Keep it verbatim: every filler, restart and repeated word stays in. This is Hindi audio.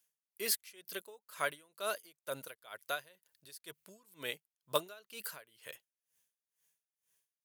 इस क्षेत्र को खाड़ियों का एक तंत्र काटता है जिसके पूर्व में बंगाल की खाड़ी है।